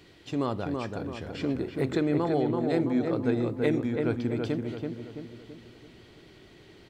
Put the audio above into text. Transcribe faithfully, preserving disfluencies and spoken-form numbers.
Kimi aday çıkaracak? Şimdi Ekrem İmamoğlu'nun en büyük adayı, en büyük rakibi kim?